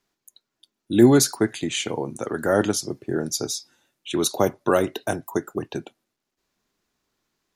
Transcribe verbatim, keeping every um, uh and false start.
Lewis quickly shown that regardless of appearances, she was quite bright and quick-witted.